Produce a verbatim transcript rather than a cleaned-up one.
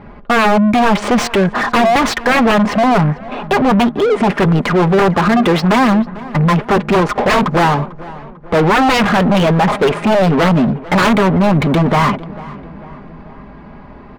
Oh, dear sister, I must go once more. It will be easy for me to avoid the hunters now, and my foot feels quite well. They will not hunt me unless they see me running, and I don't mean to do that.